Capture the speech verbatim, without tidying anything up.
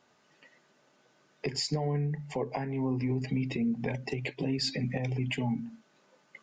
It is known for annual youth meetings that take place in early June.